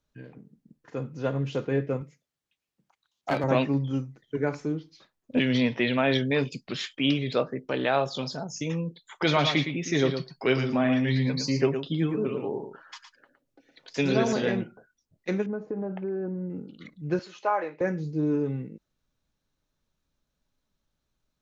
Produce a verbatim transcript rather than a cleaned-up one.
Portanto, já não me chateia tanto. Agora ah, aquilo de, de pegar sustos. Imagina, tens mais medo, tipo espíritos, ou tipo palhaços, não sei assim, tipo, coisas mais fictícias, ou tipo coisas mais, imagina, serial killer, ou tipo, cenas desse género. É a mesma cena de, de assustar, entendes? De...